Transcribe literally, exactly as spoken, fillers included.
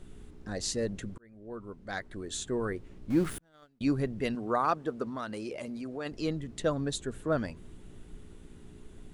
I said, to bring Wardrop back to his story, you found you had been robbed of the money and you went in to tell Mister Fleming.